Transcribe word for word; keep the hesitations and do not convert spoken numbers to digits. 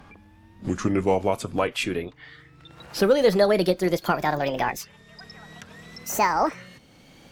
which would involve lots of light shooting. So really there's no way to get through this part without alerting the guards. So,